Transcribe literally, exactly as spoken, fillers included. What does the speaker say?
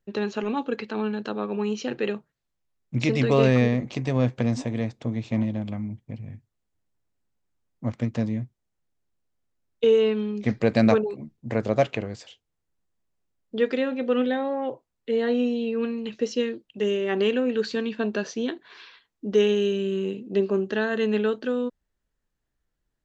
pensarlo más porque estamos en una etapa como inicial, pero ¿Qué siento tipo que es como, de, qué tipo de experiencia crees tú que generan las mujeres o expectativas? em, Que pretendas bueno, retratar, quiero decir. yo creo que por un lado eh, hay una especie de anhelo, ilusión y fantasía de, de encontrar en el otro